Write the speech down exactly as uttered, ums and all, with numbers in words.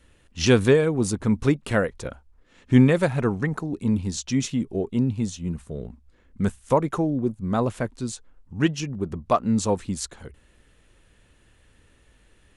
Javert was a complete character, who never had a wrinkle in his duty or in his uniform, methodical with malefactors, rigid with the buttons of his coat.